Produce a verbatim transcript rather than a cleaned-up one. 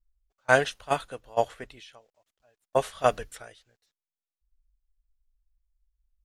Im lokalen Sprachgebrauch wird die Schau oft als Ofra bezeichnet.